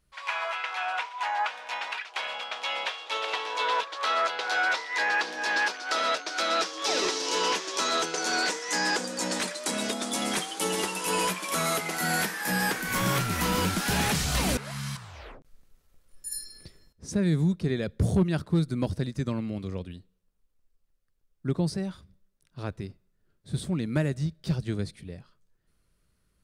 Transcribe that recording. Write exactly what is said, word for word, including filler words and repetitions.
Savez-vous quelle est la première cause de mortalité dans le monde aujourd'hui? Le cancer? Raté. Ce sont les maladies cardiovasculaires.